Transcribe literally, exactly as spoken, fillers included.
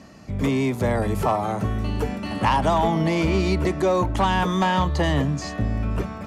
Me very far, and I don't need to go climb mountains